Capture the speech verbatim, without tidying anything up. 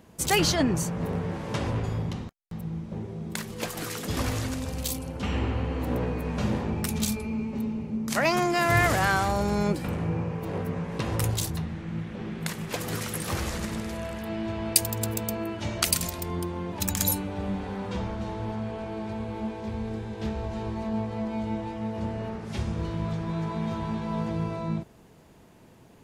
Stations! Bring her around.